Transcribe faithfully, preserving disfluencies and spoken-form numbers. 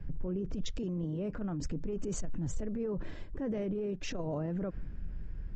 politički ni ekonomski pritisak na Srbiju kada je riječ o Evropi.